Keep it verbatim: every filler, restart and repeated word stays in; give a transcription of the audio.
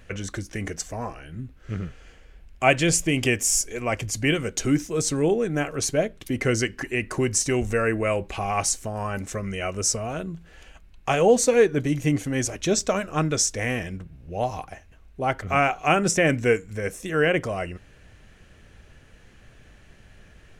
judges could think it's fine. Mm-hmm. I just think it's like it's a bit of a toothless rule in that respect because it it could still very well pass fine from the other side. I also, the big thing for me is I just don't understand why. Like, mm-hmm. I, I understand the, the theoretical argument.